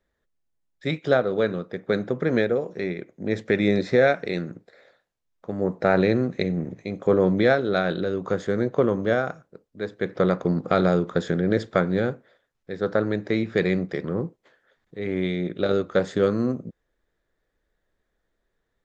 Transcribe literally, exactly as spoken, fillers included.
Sí, claro, bueno, te cuento primero eh, mi experiencia en, como tal en, en, en Colombia, la, la educación en Colombia respecto a la, com- a la educación en España es totalmente diferente, ¿no? Eh, la educación